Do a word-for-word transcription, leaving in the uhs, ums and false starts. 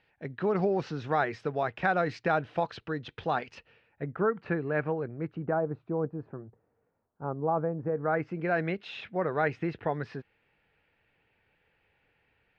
A good horses race, the Waikato Stud Foxbridge Plate. A Group two level, and Mitchy Davis joins us from um, Love N Z Racing. G'day, Mitch. What a race this promises.